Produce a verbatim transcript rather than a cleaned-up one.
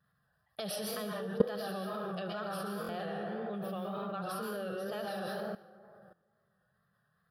Es ist ein Buch, das vom Erwachsenen und vom Erwachsenen selbst